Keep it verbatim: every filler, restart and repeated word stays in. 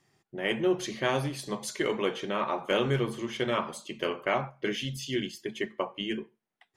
Najednou přichází snobsky oblečená a velmi rozrušená hostitelka, držící lísteček papíru.